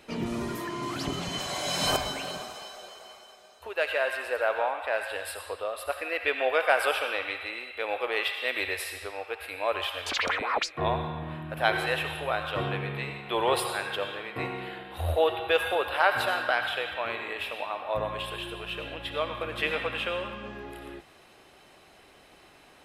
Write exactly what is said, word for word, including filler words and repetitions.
کودک عزیز روان که از جنس خداست، وقتی نه به موقع غذاشو نمیدی، به موقع بهش نمیرسی، به موقع تیمارش نمیکنی و تغذیهشو خوب انجام نمیدی، درست انجام نمیدی، خود به خود هر چند بخشای پایینی شما هم آرامش داشته باشه، اون چیکار میکنه؟ جیغ خودشو